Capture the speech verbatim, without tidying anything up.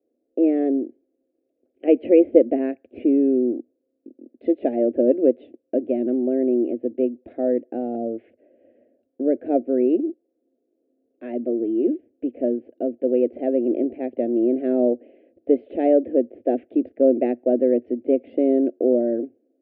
And I trace it back to to childhood, which, again, I'm learning is a big part of recovery, I believe, because of the way it's having an impact on me and how this childhood stuff keeps going back, whether it's addiction or